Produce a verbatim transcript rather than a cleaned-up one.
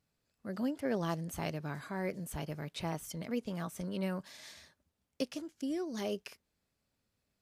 We're going through a lot inside of our heart, inside of our chest, and everything else. And, you know, it can feel like